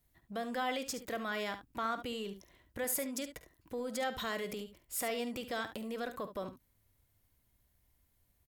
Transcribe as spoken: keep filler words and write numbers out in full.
ബംഗാളി ചിത്രമായ പാപിയിൽ പ്രസഞ്ജിത്ത്, പൂജ ഭാരതി, സയന്തിക എന്നിവർക്കൊപ്പം